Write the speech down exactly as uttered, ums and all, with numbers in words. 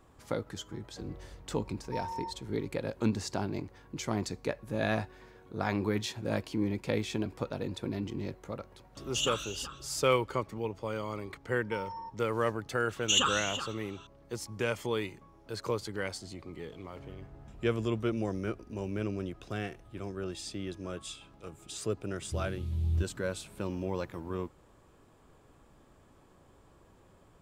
focus groups and talking to the athletes to really get an understanding and trying to get their language, their communication, and put that into an engineered product. This stuff is so comfortable to play on, and compared to the rubber turf and the grass, I mean, it's definitely as close to grass as you can get, in my opinion. You have a little bit more momentum when you plant. You don't really see as much of slipping or sliding. This grass feels more like a real